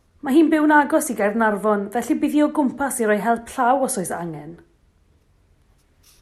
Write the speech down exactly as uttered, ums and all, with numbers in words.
Mae hi'n byw'n agos i Gaernarfon, felly bydd hi o gwmpas i roi help llaw os oes angen.